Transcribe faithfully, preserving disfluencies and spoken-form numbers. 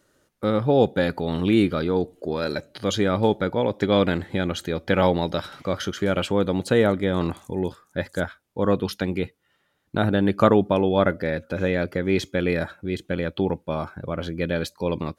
H P K:n liigajoukkueelle. Tosiaan H P K aloitti kauden hienosti, otti Raumalta kaksi yksi vierasvoiton, mutta sen jälkeen on ollut ehkä odotustenkin nähden niin karu paluu arkeen, että sen jälkeen viisi peliä, viisi peliä turpaa ja varsinkin edelliset kolme